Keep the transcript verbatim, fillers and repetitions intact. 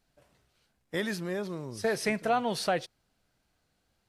Eles mesmos... Se você entrar no site